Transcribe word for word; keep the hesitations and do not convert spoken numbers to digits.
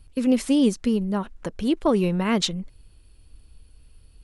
even if these be not the people you imagine.